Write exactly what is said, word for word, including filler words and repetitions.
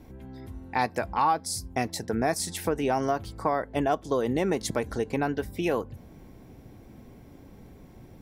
Add the odds, enter the message for the unlucky card, and upload an image by clicking on the field.